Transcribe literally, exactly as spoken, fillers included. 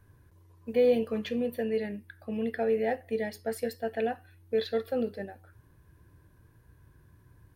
Gehien kontsumitzen diren komunikabideak dira espazio estatala birsortzen dutenak.